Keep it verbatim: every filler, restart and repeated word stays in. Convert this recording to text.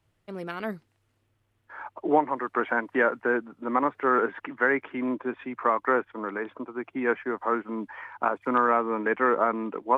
timely manner? one hundred percent, yeah. The the Minister is very keen to see progress in relation to the key issue of housing uh, sooner rather than later. And what